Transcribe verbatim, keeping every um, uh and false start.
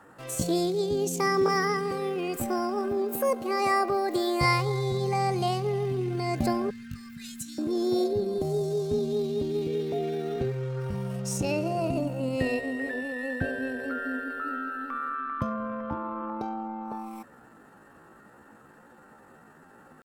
骑上马儿从此飘摇不定，爱了恋了终不会尽，深